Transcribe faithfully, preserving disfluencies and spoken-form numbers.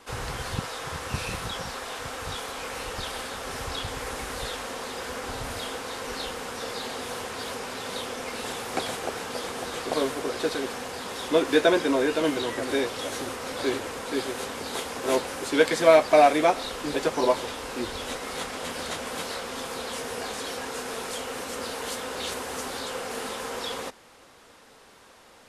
No, directamente no, directamente no, que esté así. Sí, sí, sí. No, si ves que se va para arriba, le echas por abajo. Sí.